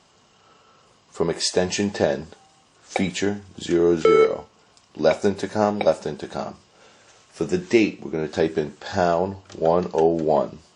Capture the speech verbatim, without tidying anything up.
from extension ten, feature zero zero, left intercom, left intercom. For the date, we're going to type in pound one oh one.